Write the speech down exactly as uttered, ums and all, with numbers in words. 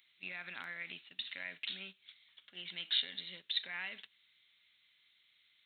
If you haven't already subscribed to me, please make sure to subscribe.